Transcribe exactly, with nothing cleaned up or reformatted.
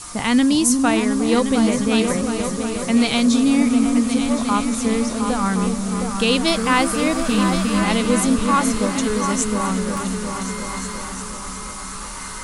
The enemy's fire reopened at daybreak, and the engineer and principal officers of the army gave it as their opinion that it was impossible to resist longer.